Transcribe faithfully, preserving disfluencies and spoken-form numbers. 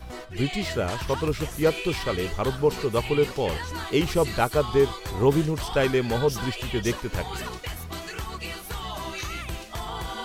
ব্রিটিশরা সতেরোশো তিয়াত্তর সালে ভারতবর্ষ দখলের পর এইসব ডাকাতদের রবিনহুড স্টাইলে মহৎ দৃষ্টিতে দেখতে থাকে।